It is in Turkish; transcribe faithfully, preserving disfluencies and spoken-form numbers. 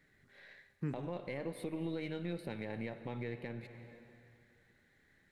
Hı hı. Ama eğer o sorumluluğa inanıyorsam, yani yapmam gereken bir